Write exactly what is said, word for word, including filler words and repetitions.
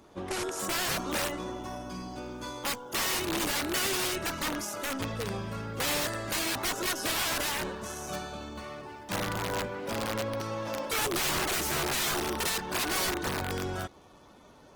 Cansable, ok, mi amiga constante, de todas las horas.